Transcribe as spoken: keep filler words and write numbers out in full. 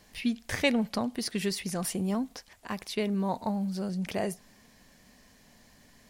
depuis très longtemps puisque je suis enseignante, actuellement dans une classe